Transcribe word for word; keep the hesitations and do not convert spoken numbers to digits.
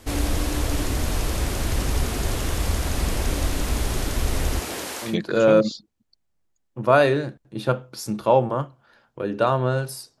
Okay, Und äh, krass. weil ich habe ein bisschen Trauma, weil damals